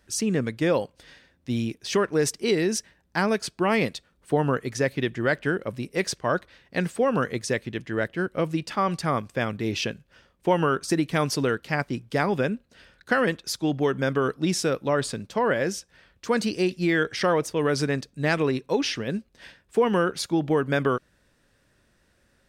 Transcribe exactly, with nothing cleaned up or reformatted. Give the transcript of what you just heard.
Sena McGill. The shortlist is Alex Bryant, former executive director of the X-Park and former executive director of the Tom Tom Foundation, former city councilor Kathy Galvin, current school board member Lisa Larson-Torres, twenty-eight-year Charlottesville resident Natalie Oshrin, former school board member